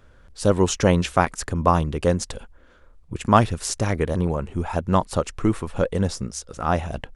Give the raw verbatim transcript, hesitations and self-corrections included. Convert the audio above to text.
Several strange facts combined against her, which might have staggered anyone who had not such proof of her innocence as I had.